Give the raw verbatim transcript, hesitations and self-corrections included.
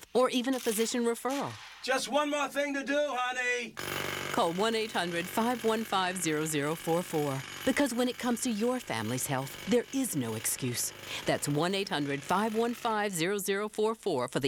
or even a physician referral. Just one more thing to do, honey. Call one eight hundred, five one five, zero zero four four. Because when it comes to your family's health, there is no excuse. That's one eight hundred, five one five, zero zero four four for the